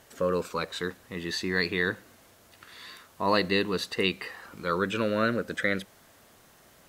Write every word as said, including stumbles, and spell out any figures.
photo flexor, as you see right here. All I did was take the original one with the trans